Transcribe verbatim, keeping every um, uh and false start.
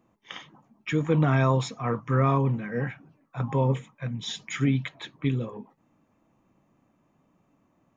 Juveniles are browner above and streaked below.